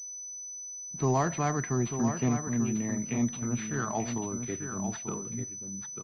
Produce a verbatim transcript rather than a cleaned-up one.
The large laboratories for mechanical engineering and chemistry are also located in this building.